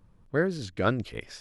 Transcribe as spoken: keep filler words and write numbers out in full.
Where is his gun case?